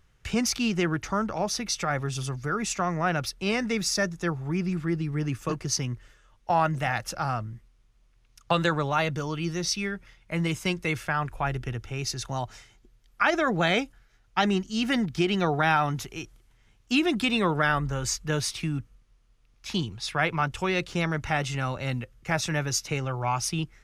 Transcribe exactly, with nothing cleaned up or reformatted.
Penske, they returned all six drivers. Those are very strong lineups, and they've said that they're really, really, really focusing on that, um, on their reliability this year, and they think they've found quite a bit of pace as well. Either way, I mean, even getting around, even getting around those those two teams, right? Montoya, Cameron Pagenaud, and Castroneves, Taylor Rossi.